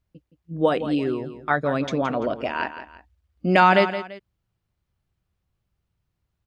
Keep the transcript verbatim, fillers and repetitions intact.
what you are going to want to look at. Not a